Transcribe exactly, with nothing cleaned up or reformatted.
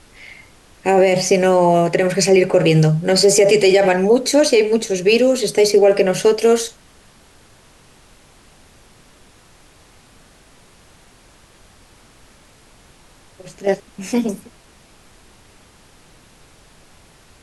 A ver si no tenemos que salir corriendo. No sé si a ti te llaman muchos, si hay muchos virus, estáis igual que nosotros. Ostras.